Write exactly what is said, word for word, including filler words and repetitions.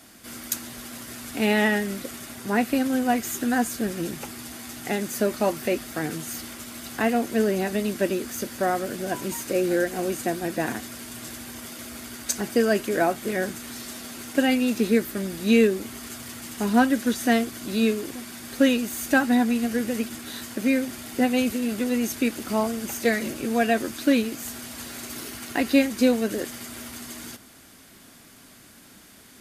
And my family likes to mess with me. And so-called fake friends. I don't really have anybody except Robert who let me stay here and always have my back. I feel like you're out there. But I need to hear from you. A hundred percent you. Please stop having everybody, if you have anything to do with these people calling and staring at you, whatever, please. I can't deal with it.